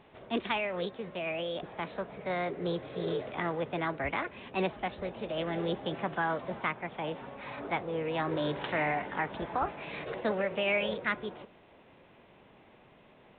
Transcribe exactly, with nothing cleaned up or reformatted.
entire week is very special to the Métis uh, within Alberta, and especially today when we think about the sacrifice that Louis Riel made for our people. So we're very happy to